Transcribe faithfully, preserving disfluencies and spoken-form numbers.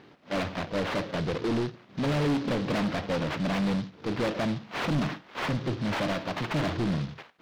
oleh Kapolsek Kader Ulu melalui program Kapolres Merangin kegiatan Senah Sentuh Masyarakat secara human